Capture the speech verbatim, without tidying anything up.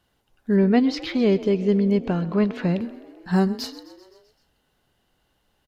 Le manuscrit a été examiné par Grenfell, Hunt.